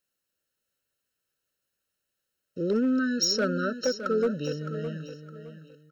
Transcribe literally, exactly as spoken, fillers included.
Лунная соната колыбельная.